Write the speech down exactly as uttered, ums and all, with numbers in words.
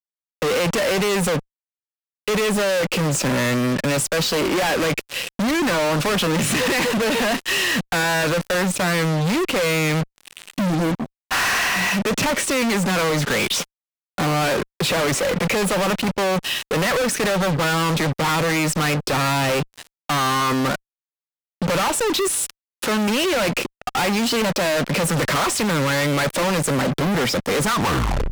it, it is a it is a concern, and especially yeah, like you know, unfortunately, the, uh, the first time you came, the texting is not always great. Uh, shall we say, because a lot of people, the networks get overwhelmed, your batteries might die, um, but also just, for me, like, I usually have to, because of the costume I'm wearing, my phone is in my boot or something, it's not mine.